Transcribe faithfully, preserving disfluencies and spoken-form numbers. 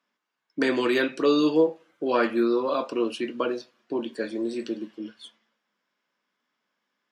Memorial produjo o ayudó a producir varias publicaciones y películas.